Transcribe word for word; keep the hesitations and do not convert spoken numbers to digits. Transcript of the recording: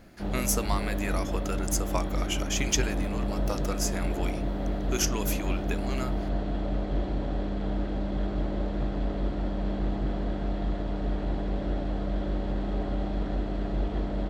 Însă Mamed era hotărât să facă așa și în cele din urmă tatăl se învoi. Își luă fiul de mână